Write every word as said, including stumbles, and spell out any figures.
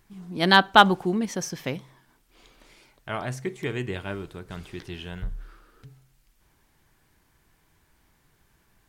Il n'y en a pas beaucoup, mais ça se fait. Alors, est-ce que tu avais des rêves, toi, quand tu étais jeune ?